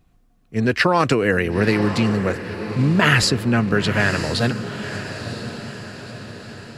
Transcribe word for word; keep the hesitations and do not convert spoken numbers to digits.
in the Toronto area where they were dealing with massive numbers of animals. And